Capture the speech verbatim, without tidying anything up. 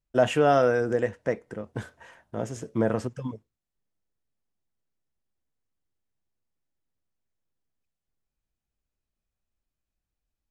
la ayuda de- del espectro. A veces me resulta muy...